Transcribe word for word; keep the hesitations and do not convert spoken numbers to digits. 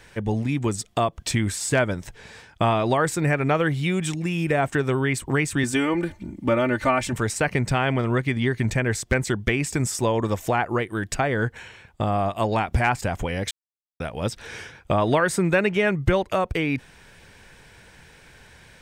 I believe was up to seventh. Uh, Larson had another huge lead after the race race resumed, but under caution for a second time when the Rookie of the Year contender Spencer Baston slowed with a flat right rear tire, uh, a lap past halfway, actually, that was. Uh, Larson then again built up a